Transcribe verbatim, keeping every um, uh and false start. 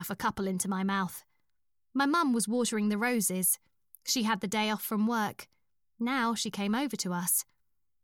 a couple into my mouth. My mum was watering the roses. She had the day off from work. Now she came over to us.